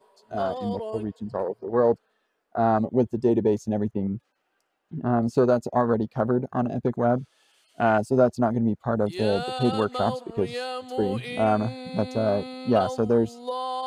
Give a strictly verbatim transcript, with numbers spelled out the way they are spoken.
uh, in multiple regions all over the world um, with the database and everything. Um, so that's already covered on Epic Web. Uh, so that's not going to be part of the, the paid workshops because it's free. Um, but uh, yeah, so there's